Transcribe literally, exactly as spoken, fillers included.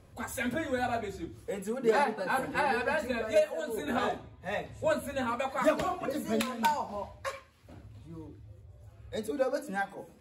Kwasempe you aba besu. Enti wo dey ah ah ba say ye won sin ha. Eh. Won sin ha be kwa. Ye ko mo ti pan. Yo. Enti wo dey betimi akọ.